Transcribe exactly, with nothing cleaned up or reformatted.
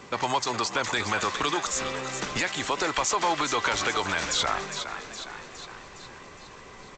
za pomocą dostępnych metod produkcji. Jaki fotel pasowałby do każdego wnętrza?